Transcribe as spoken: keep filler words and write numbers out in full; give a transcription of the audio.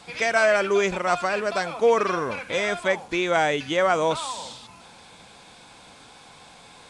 Que era de la Luis Rafael Betancourt. Efectiva y lleva dos.